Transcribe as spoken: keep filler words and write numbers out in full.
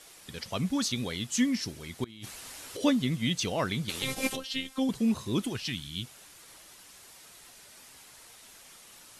的传播行为均属违规，欢迎与九二零影音工作室沟通合作事宜。